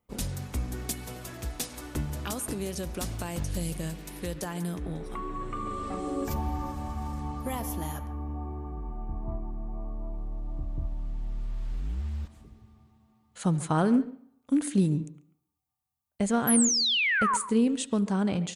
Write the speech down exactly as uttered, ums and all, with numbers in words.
Ausgewählte Blogbeiträge für deine Ohren. RefLab. Vom Fallen und Fliegen. Es war eine extrem spontane Entscheidung.